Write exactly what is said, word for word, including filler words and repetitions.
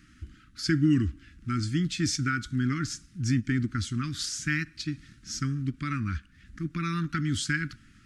Seguro. Das vinte cidades com melhor desempenho educacional, sete são do Paraná. Então, o Paraná no caminho certo.